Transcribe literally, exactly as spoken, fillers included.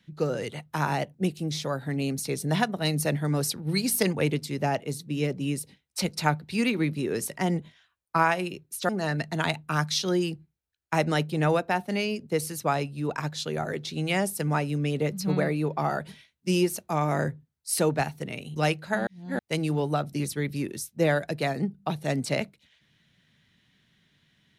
good at making sure her name stays in the headlines. And her most recent way to do that is via these TikTok beauty reviews. And I started them and I actually, I'm like, you know what, Bethany, this is why you actually are a genius and why you made it to mm-hmm. where you are. These are so Bethany. Like her, mm-hmm. then you will love these reviews. They're, again, authentic.